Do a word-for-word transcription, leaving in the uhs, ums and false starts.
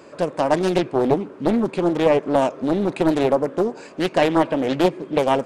തടഞ്ഞെങ്കിൽ പോലും മുൻ മുഖ്യമന്ത്രിയായിട്ടുള്ള മുൻ മുഖ്യമന്ത്രി ഇടപെട്ടു. ഈ കൈമാറ്റം എൽ ഡി എഫിന്റെ കാലത്ത്